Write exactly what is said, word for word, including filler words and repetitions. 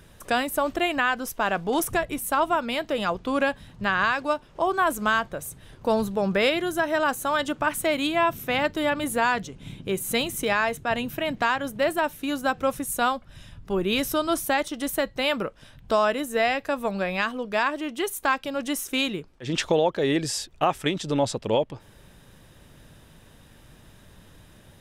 Cães são treinados para busca e salvamento em altura, na água ou nas matas. Com os bombeiros, a relação é de parceria, afeto e amizade, essenciais para enfrentar os desafios da profissão. Por isso, no sete de setembro, Thor e Zeca vão ganhar lugar de destaque no desfile. A gente coloca eles à frente da nossa tropa.